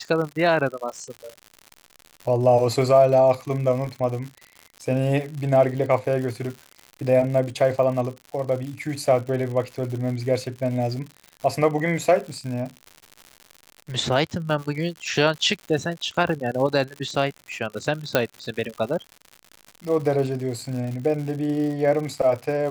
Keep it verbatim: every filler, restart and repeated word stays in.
çıkalım diye aradım aslında. Vallahi o sözü hala aklımda, unutmadım. Seni bir nargile kafeye götürüp bir de yanına bir çay falan alıp orada bir iki üç saat böyle bir vakit öldürmemiz gerçekten lazım. Aslında bugün müsait misin ya? Müsaitim ben bugün. Şu an çık desen çıkarım yani. O denli müsaitim şu anda. Sen müsait misin benim kadar? O derece diyorsun yani. Ben de bir yarım saate